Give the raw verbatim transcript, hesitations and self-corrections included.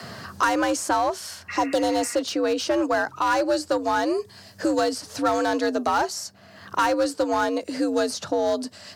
I myself have been in a situation where I was the one who was thrown under the bus. I was the one who was told